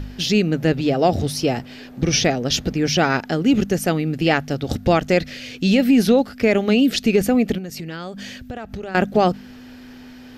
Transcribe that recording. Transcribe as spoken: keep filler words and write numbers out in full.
Regime da Bielorrússia. Bruxelas pediu já a libertação imediata do repórter e avisou que quer uma investigação internacional para apurar qual